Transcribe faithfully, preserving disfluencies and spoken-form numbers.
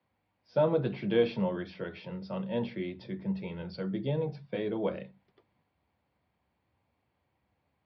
Some of the traditional restrictions on entry to cantinas are beginning to fade away.